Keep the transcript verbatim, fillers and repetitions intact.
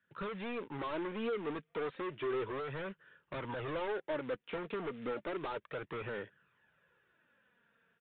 मुखर्जी मानवीय निमित्तों से जुड़े हुए हैं और महिलाओं और बच्चों के मुद्दों पर बात करते हैं।